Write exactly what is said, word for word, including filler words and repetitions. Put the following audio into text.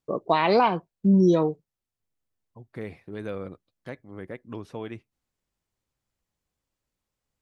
quá là nhiều. Ok, bây giờ cách về cách đun sôi đi.